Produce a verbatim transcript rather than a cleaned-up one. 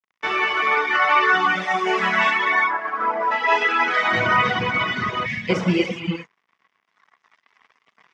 S B S